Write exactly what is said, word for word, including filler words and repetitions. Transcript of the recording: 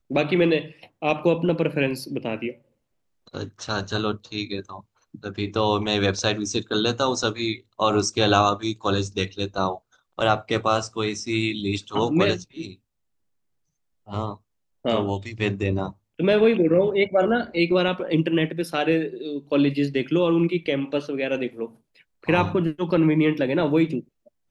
बाकी मैंने आपको अपना प्रेफरेंस बता दिया। अच्छा चलो ठीक है। तो अभी तो मैं वेबसाइट विजिट कर लेता हूँ सभी, और उसके अलावा भी कॉलेज देख लेता हूँ। और आपके पास कोई सी लिस्ट हाँ हो मैं कॉलेज की? हाँ, तो हाँ वो भी भेज देना। तो मैं वही बोल रहा हूँ, एक बार ना, एक बार आप इंटरनेट पे सारे कॉलेजेस देख लो और उनकी कैंपस वगैरह देख लो, फिर आपको हाँ जो कन्वीनियंट लगे ना वही चूज।